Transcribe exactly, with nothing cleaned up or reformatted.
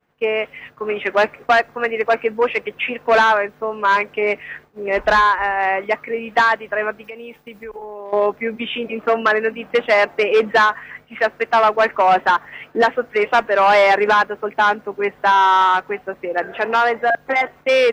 Che, come dice, qualche, come dire, qualche voce che circolava insomma anche eh, tra eh, gli accreditati, tra i vaticanisti più, più vicini insomma alle notizie certe, e già ci si aspettava qualcosa. La sorpresa però è arrivata soltanto questa, questa sera, diciannove e zero sette.